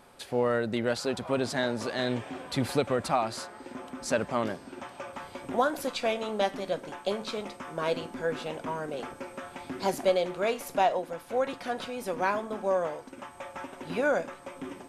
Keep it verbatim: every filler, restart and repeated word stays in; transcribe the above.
for the wrestler to put his hands and to flip or toss said opponent. Once a training method of the ancient, mighty Persian army, has been embraced by over forty countries around the world. Europe